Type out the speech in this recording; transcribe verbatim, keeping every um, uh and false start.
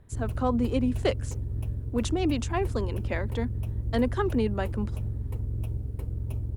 have called the Itty Fix, which may be trifling in character and accompanied by complete